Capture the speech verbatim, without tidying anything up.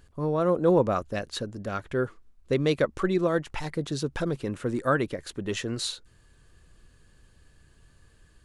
"Oh, I don't know about that," said the doctor. "They make up pretty large packages of pemmican for the Arctic expeditions."